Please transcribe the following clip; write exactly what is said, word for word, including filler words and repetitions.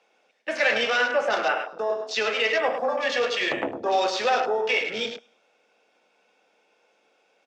ですからにばんとさんばんどっちを入れてもこの文章中動詞は合計に